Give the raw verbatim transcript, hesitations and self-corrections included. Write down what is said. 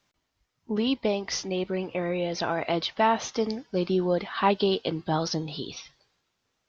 Lee Bank's neighbouring areas are Edgbaston, Ladywood, Highgate and Bellston Heath.